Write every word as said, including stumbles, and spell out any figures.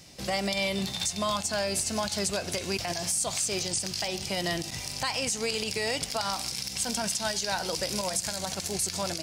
them in, tomatoes, tomatoes work with it really, and a sausage and some bacon, and that is really good, but sometimes tires you out a little bit more. It's kind of like a false economy.